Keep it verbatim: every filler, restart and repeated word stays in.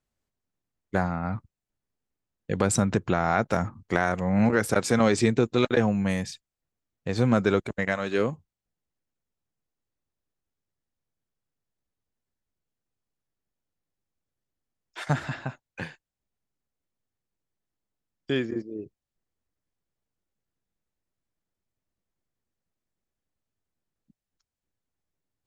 Claro, es bastante plata. Claro, uno gastarse novecientos dólares un mes. Eso es más de lo que me gano yo. Sí, sí, sí.